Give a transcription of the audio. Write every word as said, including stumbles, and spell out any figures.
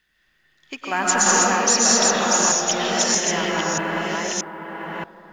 He glances at his house again and again.